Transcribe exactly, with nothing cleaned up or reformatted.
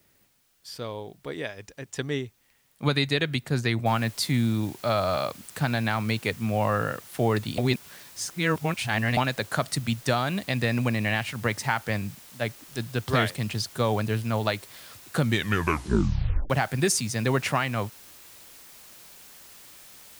So, but yeah, it, it, to me, well, they did it because they wanted to uh, kind of now make it more for the Scarborn Shiner, and they wanted the cup to be done, and then when international breaks happen, like the, the players right. can just go, and there's no like commitment. What happened this season? They were trying to